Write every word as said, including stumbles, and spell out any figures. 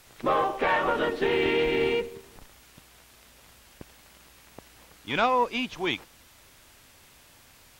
Smoke Camels at Sea. You know, each week